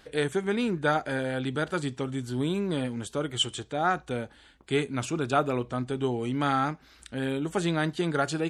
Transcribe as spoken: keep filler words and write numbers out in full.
E Fevelin da eh, Libertà di Tordizuin, una storica società che nasce già dall'ottantadue, ma eh, lo facciamo anche in grazie dai